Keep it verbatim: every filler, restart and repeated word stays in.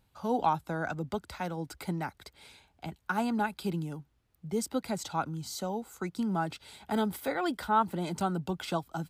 co-author of a book titled Connect. And I am not kidding you. This book has taught me so freaking much, and I'm fairly confident it's on the bookshelf of